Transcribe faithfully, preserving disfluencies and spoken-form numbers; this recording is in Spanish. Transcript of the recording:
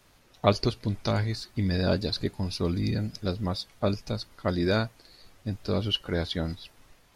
Altos puntajes y medallas que consolidan la más alta calidad en todas sus creaciones.